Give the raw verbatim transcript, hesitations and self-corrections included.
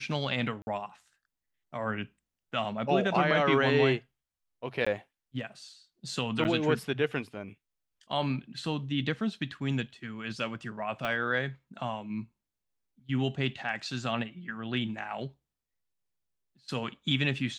and a Roth, or um, I believe oh, that there I R A. Might be one way. Okay. Yes. So there's so wait, a tr- what's the difference then? Um, so the difference between the two is that with your Roth I R A, um, you will pay taxes on it yearly now. So even if you